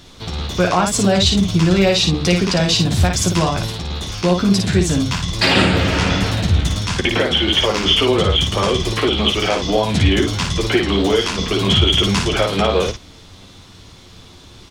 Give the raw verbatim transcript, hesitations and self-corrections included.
where isolation, humiliation and degradation are facts of life. Welcome to prison. If you fancy was telling the story, I suppose, the prisoners would have one view, the people who work in the prison system would have another.